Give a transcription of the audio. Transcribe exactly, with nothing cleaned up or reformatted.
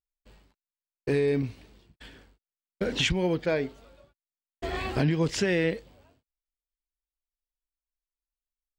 תשמעו רבותיי, אני רוצה